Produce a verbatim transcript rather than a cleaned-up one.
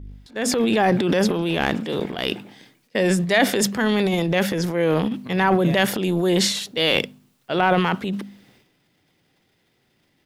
That's what we gotta do. That's what we gotta do. Like, because death is permanent and death is real. And I would yeah. definitely wish that a lot of my people